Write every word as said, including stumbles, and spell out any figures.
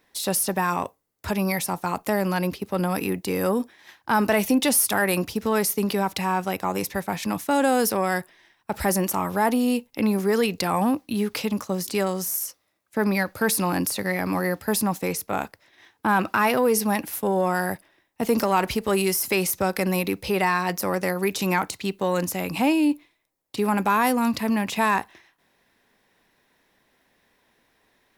It's just about putting yourself out there and letting people know what you do. Um, but I think just starting, people always think you have to have like all these professional photos or a presence already, and you really don't. You can close deals from your personal Instagram or your personal Facebook. Um, I always went for, I think a lot of people use Facebook and they do paid ads, or they're reaching out to people and saying, hey, do you want to buy? Long time no chat.